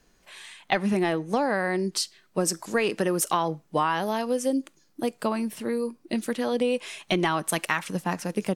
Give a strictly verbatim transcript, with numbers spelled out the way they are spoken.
everything I learned was great, but it was all while I was in like going through infertility. And now it's like after the fact. So I think I